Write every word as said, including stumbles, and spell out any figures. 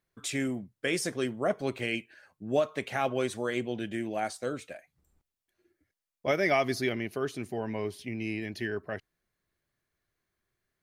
to basically replicate what the Cowboys were able to do last Thursday? Well, I think obviously, I mean, first and foremost, you need interior pressure.